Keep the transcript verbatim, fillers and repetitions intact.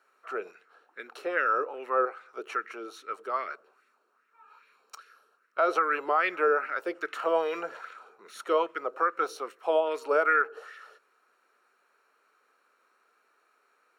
doctrine and care over the churches of God. As a reminder, I think the tone, scope, and the purpose of Paul's letter